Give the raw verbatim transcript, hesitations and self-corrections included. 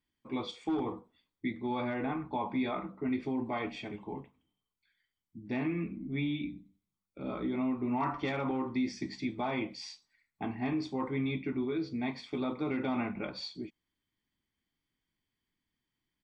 plus four, we go ahead and copy our twenty-four byte shellcode. Then we uh, you know, do not care about these sixty bytes, and hence what we need to do is next fill up the return address, which